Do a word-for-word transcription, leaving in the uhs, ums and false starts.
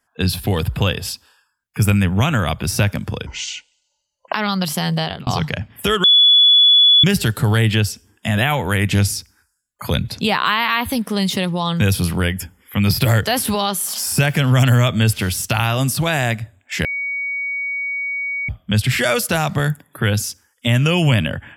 is fourth place. Because then the runner-up is second place. I don't understand that at all. It's okay. Third, Mister Courageous and Outrageous, Clint. Yeah, I, I think Clint should have won. This was rigged from the start. This was. Second runner-up, Mister Style and Swag, Mister Showstopper, Chris. And the winner,